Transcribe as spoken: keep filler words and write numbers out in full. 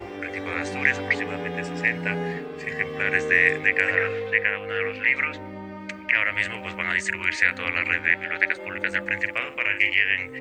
El tipo de Asturias, aproximadamente sesenta ejemplares de, de, cada, de cada uno de los libros, que ahora mismo pues, van a distribuirse a toda la red de bibliotecas públicas del Principado para que lleguen